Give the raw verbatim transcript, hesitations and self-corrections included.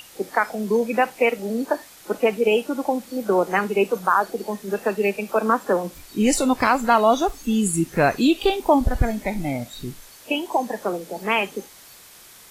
Se ficar com dúvida, pergunta, porque é direito do consumidor, né? Um direito básico do consumidor, que é o direito à informação. Isso no caso da loja física. E quem compra pela internet? Quem compra pela internet